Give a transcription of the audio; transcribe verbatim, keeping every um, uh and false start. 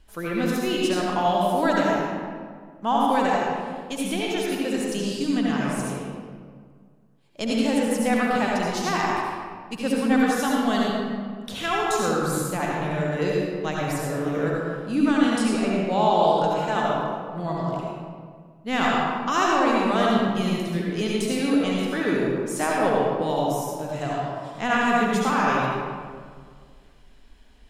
freedom of speech, and I'm all for that. I'm all for that. It's dangerous because it's dehumanizing. And because it's never kept in check. Because whenever someone counters that narrative, like I said earlier, you run into a wall of hell normally. Now, I've already run in through, into and through several walls of hell, and I have been tried